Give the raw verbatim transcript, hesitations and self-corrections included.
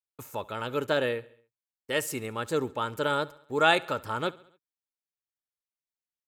फकाणां करता रे. त्या सिनेमाच्या रुपांतरांत पुराय कथानक